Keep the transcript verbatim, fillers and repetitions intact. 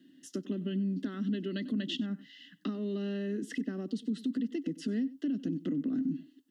takhle vlní táhne do nekonečna, ale schytává to spoustu kritiky. Co je teda ten problém?